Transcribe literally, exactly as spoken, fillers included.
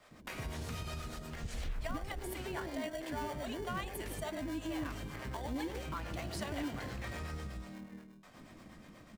Y'all come see me on Daily Draw weeknights at seven p m only on Game Show Network.